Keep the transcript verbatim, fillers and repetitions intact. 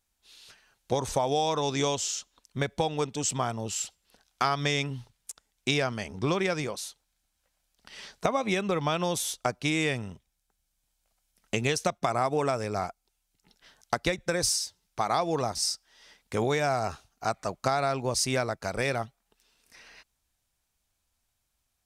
Por favor, oh Dios, me pongo en tus manos. Amén y amén. Gloria a Dios. Estaba viendo, hermanos, aquí en, en esta parábola de la... Aquí hay tres parábolas que voy a, a tocar algo así a la carrera.